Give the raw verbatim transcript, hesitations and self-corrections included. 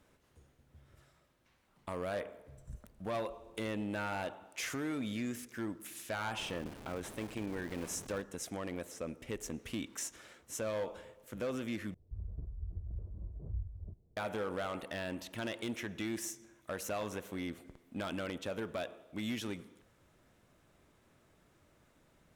All right. Well, in uh, true youth group fashion, I was thinking we were going to start this morning with some pits and peaks. So for those of you who gather around and kind of introduce ourselves if we've not known each other, but we usually